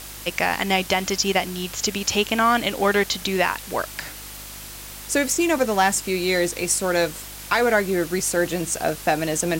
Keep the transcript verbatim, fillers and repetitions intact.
like a, an identity that needs to be taken on in order to do that work. So we've seen over the last few years a sort of, I would argue, a resurgence of feminism and